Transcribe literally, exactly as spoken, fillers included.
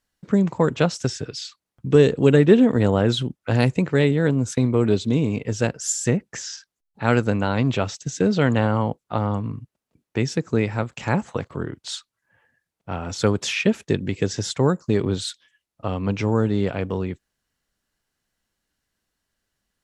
Supreme Court justices. But what I didn't realize, and I think, Ray, you're in the same boat as me, is that six out of the nine justices are now um, basically have Catholic roots. Uh, so it's shifted because historically it was a majority, I believe,